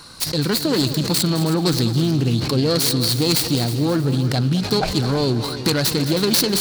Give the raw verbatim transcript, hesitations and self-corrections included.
El resto del equipo son homólogos de Jean Grey, Colossus, Bestia, Wolverine, Gambito y Rogue, pero hasta el día de hoy se les